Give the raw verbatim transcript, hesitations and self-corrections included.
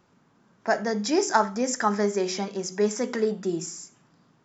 but the gist of this conversation is basically this